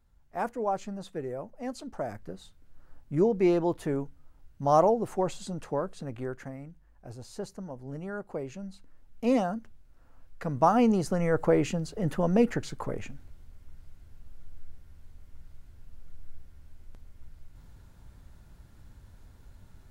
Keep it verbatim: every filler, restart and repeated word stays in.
After watching this video and some practice, you'll be able to model the forces and torques in a gear train as a system of linear equations and combine these linear equations into a matrix equation.